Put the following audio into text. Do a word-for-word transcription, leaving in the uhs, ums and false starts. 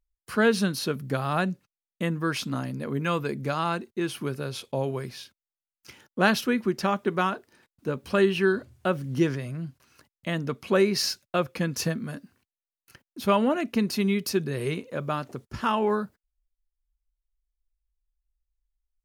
presence of God in verse nine, that we know that God is with us always. Last week we talked about the pleasure of giving and the place of contentment. So I want to continue today about the power